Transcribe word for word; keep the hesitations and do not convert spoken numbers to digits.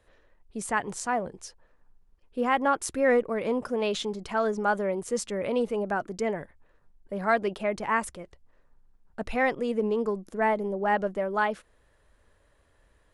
He sat in silence. He had not spirit or inclination to tell his mother and sister anything about the dinner. They hardly cared to ask it. Apparently the mingled thread in the web of their life